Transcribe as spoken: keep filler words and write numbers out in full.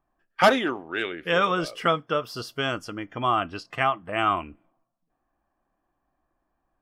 How do you really feel? It was about trumped up suspense. I mean, come on, just count down.